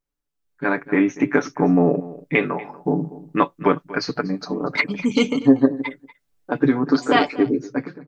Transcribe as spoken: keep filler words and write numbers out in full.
Características como enojo. No, bueno, eso también son atributos. ¿Atributos O te sea, refieres a qué?